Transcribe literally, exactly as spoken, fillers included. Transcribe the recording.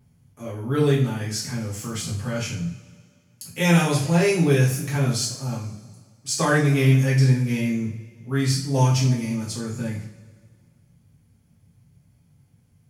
a really nice kind of first impression. And I was playing with kind of um, starting the game, exiting the game, re-launching the game, that sort of thing.